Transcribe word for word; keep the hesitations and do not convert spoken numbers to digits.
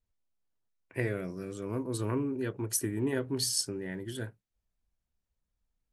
Eyvallah o zaman. O zaman yapmak istediğini yapmışsın yani güzel.